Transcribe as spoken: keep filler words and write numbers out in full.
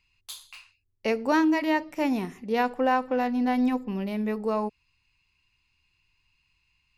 Eggwanga lya Kenya lyakulaakulanira nnyo ku mulembe gwa